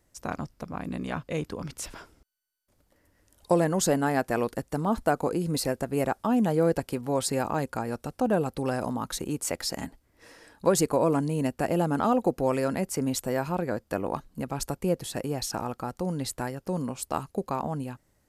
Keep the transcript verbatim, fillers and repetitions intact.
vastaanottavainen ja ei tuomitseva. Olen usein ajatellut, että mahtaako ihmiseltä viedä aina joitakin vuosia aikaa, jotta todella tulee omaksi itsekseen. Voisiko olla niin, että elämän alkupuoli on etsimistä ja harjoittelua, ja vasta tietyssä iässä alkaa tunnistaa ja tunnustaa, kuka on ja